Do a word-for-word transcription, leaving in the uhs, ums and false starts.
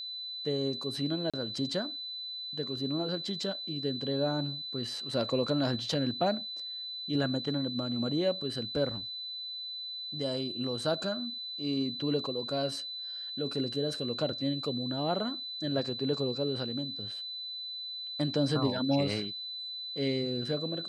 te cocinan la salchicha, te cocinan una salchicha y te entregan, pues, o sea, colocan la salchicha en el pan y la meten en el baño María, pues el perro. De ahí lo sacan y tú le colocas lo que le quieras colocar. Tienen como una barra en la que tú le colocas los alimentos. Entonces, Ah, ok. digamos, eh, fui a comer